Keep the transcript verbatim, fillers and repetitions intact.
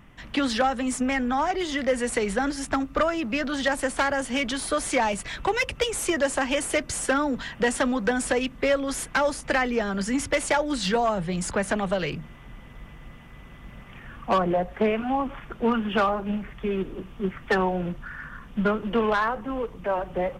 que os jovens menores de dezesseis anos estão proibidos de acessar as redes sociais. Como é que tem sido essa recepção dessa mudança aí pelos australianos, em especial os jovens, com essa nova lei? Olha, temos os jovens que estão do, do lado do, de,